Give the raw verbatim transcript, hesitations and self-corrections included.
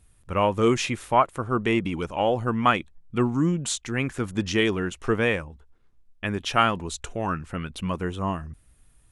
But although she fought for her baby with all her might, the rude strength of the jailers prevailed, and the child was torn from its mother's arm.